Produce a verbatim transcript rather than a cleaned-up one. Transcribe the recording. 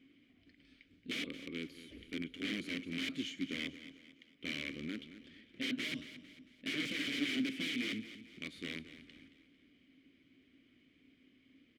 Ja, aber jetzt, deine Ton ist automatisch wieder da, oder nicht? Ja, doch. Er muss ja einen Befehl geben. Ach so.